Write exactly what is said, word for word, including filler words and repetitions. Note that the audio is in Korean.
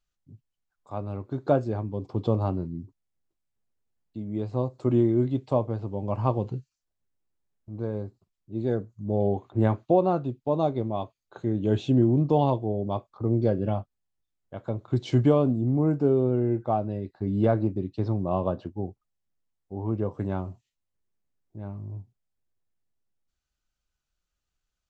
가나로 끝까지 한번 도전하는 이 위해서 둘이 의기투합해서 뭔가를 하거든. 근데 이게 뭐 그냥 뻔하디 뻔하게 막 그 열심히 운동하고 막 그런 게 아니라 약간 그 주변 인물들 간의 그 이야기들이 계속 나와가지고 오히려 그냥 그냥